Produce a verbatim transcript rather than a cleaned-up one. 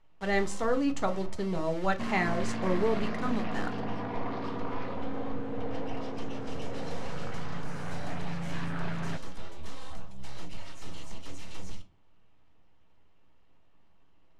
but I am sorely troubled to know what has or will become of them.